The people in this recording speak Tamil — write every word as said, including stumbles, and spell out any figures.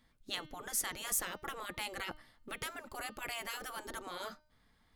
என் பொண்ணு சரியா சாப்பிட மாட்டேங்கிறா. விட்டமின் குறைபாடு ஏதாவது வந்துடுமா?